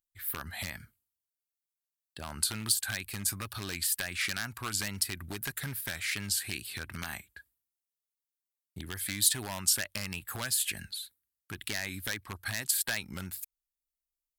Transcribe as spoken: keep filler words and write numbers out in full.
from him. Danton was taken to the police station and presented with the confessions he had made. He refused to answer any questions, but gave a prepared statement